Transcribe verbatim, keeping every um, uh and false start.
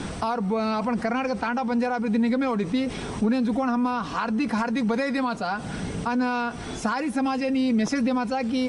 और अपन कर्नाटक तांडा बंजारा अभिवृद्धि निगम ಹೊಡಿತಿ उन्हें जो कोण हम हार्दिक हार्दिक बधाई देमाचा आणि सारी समाजाने मेसेज देमाचा की